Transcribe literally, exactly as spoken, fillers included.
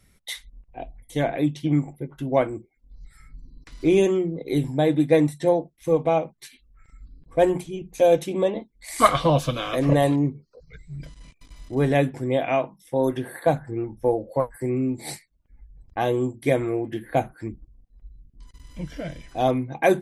to eighteen fifty-one. Ian is maybe going to talk for about twenty, thirty minutes. About half an hour. And probably. Then we'll open it up for discussion, for questions and general discussion. Okay. Um. Okay.